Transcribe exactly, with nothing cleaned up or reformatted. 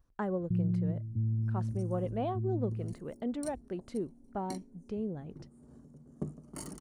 I will look into it. Cost me what it may, I will look into it, and directly, too, by daylight.